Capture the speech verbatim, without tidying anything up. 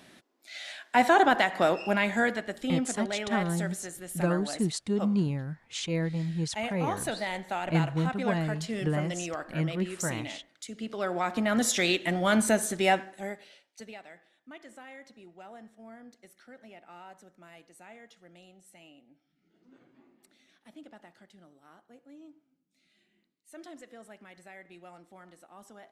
I thought about that quote when I heard that the theme At for the lay-led services this summer was those who stood hope. near shared in his prayers. I also then thought about a popular away, cartoon from the New Yorker. Maybe refreshed. You've seen it. Two people are walking down the street, and one says to the other, to the other, "My desire to be well-informed is currently at odds with my desire to remain sane." I think about that cartoon a lot lately. Sometimes it feels like my desire to be well-informed is also at